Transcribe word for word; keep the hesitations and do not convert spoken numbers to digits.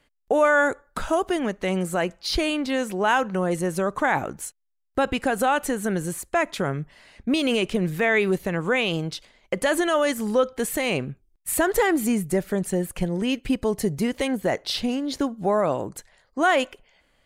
or coping with things like changes, loud noises, or crowds. But because autism is a spectrum, meaning it can vary within a range, it doesn't always look the same. Sometimes these differences can lead people to do things that change the world, like